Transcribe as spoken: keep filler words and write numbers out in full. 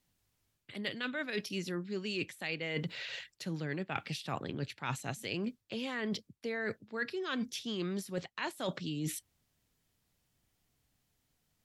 And a number of O Ts are really excited to learn about Gestalt language processing, and they're working on teams with S L Ps